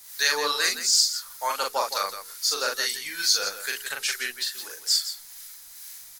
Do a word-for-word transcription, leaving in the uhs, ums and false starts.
There were links on the bottom so that the user could contribute to it.